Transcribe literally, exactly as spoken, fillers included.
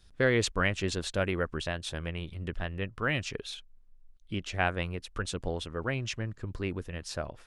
Various branches of study represent so many independent branches, each having its principles of arrangement complete within itself.